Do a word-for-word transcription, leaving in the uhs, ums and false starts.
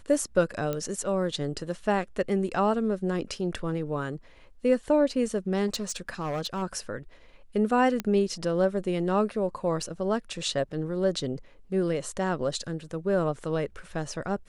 This book owes its origin to the fact that in the autumn of nineteen twenty-one, the authorities of Manchester College, Oxford, invited me to deliver the inaugural course of a lectureship in religion newly established under the will of the late Professor Upton.